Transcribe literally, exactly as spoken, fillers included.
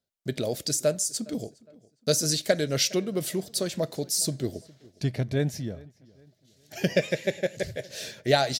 mit Laufdistanz zum Büro. Das heißt, also ich kann in einer Stunde mit dem Flugzeug mal kurz zum Büro. Dekadenz hier. Ja, ich,